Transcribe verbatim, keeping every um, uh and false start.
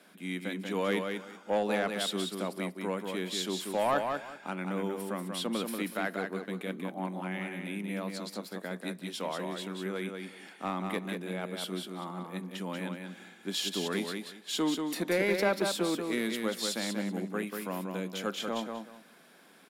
you've enjoyed all the episodes that we've brought you so far. And I know from some of the feedback that we've been getting online and emails and stuff like that, you are really um, getting into the episodes and enjoying the stories. So today's episode is with Simon Mowbray from the Churchill